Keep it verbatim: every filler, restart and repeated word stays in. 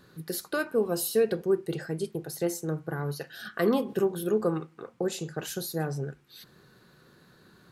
В десктопе у вас все это будет переходить непосредственно в браузер. Они друг с другом очень хорошо связаны.